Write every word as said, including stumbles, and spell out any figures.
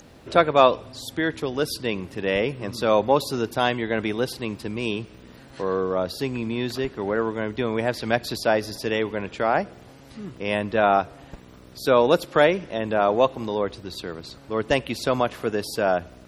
We talk about spiritual listening today, and so most of the time you're going to be listening to me or uh, singing music or whatever we're going to be doing. We have some exercises today we're going to try. And uh, so let's pray and uh, welcome the Lord to the service. Lord, thank you so much for this uh,